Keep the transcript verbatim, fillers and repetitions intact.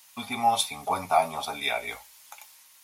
Últimos cincuenta años del diario.